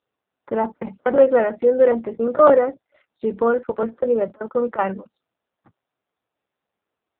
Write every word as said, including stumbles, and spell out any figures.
Tras prestar declaración durante cinco horas, Ripoll fue puesto en libertad con cargos.